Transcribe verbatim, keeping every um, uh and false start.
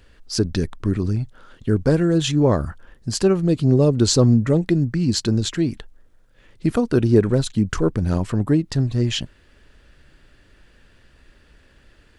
said Dick brutally. "You're better as you are, instead of making love to some drunken beast in the street." He felt that he had rescued Torpenhow from great temptation.